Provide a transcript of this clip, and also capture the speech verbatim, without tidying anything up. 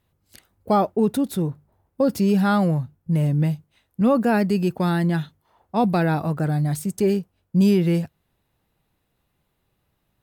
Kwa ụtụtụ otu ihe ahụ na-eme, n'oge adịghịkwa anya ọ bara ọgaranya site n'ire